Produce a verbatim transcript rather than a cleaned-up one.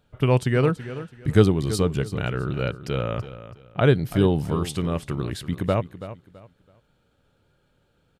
it all together because it was a subject matter that uh, I didn't feel versed enough to really speak about.